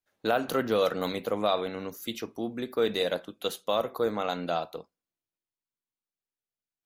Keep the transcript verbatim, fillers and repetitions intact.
L'altro giorno mi trovavo in un ufficio pubblico ed era tutto sporco e malandato.